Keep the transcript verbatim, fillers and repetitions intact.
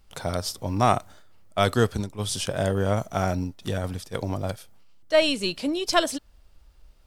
podcast on that. I grew up in the Gloucestershire area and yeah, I've lived here all my life. Daisy, can you tell us